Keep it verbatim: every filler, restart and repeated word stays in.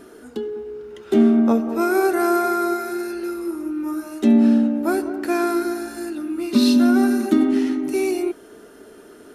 O paraluman, ba't ka lumisan?